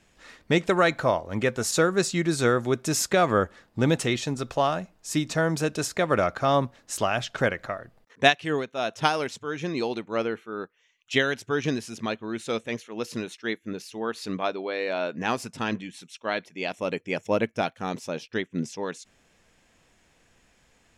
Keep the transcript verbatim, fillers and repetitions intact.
Make the right call and get the service you deserve with Discover. Limitations apply. See terms at discover.com slash credit card. Back here with uh, Tyler Spurgeon, the older brother for Jared Spurgeon. This is Michael Russo. Thanks for listening to Straight from the Source. And by the way, uh, now's the time to subscribe to The Athletic, theathletic.com slash straight from the source.